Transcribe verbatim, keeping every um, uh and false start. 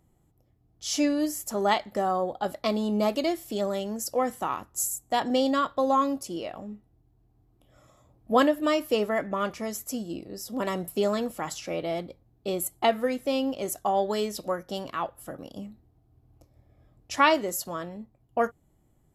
Choose to let go of any negative feelings or thoughts that may not belong to you. One of my favorite mantras to use when I'm feeling frustrated is everything is always working out for me. Try this one, or